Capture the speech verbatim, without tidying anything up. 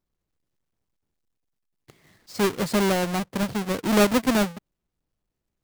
Sí, eso es lo más trágico. Y lo otro que nos